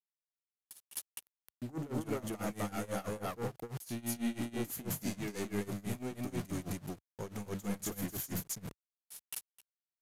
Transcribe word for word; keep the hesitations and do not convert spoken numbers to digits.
Goodluck Jonathan ààrẹ àkọ́kọ́ tí ó fi ìdí rẹ̀ rẹ̀ nínú ètò ìdìbò ọdún twenty fifteen.